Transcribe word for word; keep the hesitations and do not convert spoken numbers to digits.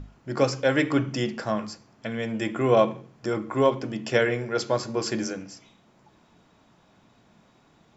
Because every good deed counts, and when they grow up, they'll grow up to be caring, responsible citizens.